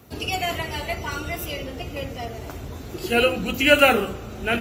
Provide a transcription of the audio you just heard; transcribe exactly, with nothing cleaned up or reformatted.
ಗುತ್ತಿಗೆದಾರರಂಗಾದ್ರೆ ಕಾಂಗ್ರೆಸ್ ಹೇಳಿದಂತೆ ಕೇಳ್ತಾ ಇದ್ದಾರೆ ಕೆಲವು ಗುತ್ತಿಗೆದಾರರು.